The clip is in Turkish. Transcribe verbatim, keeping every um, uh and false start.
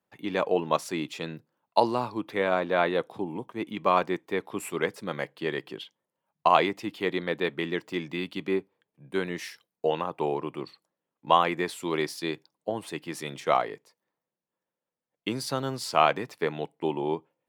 ile olması için Allahu Teala'ya kulluk ve ibadette kusur etmemek gerekir. Ayet-i kerimede belirtildiği gibi dönüş O'na doğrudur. Maide suresi on sekizinci ayet. İnsanın saadet ve mutluluğu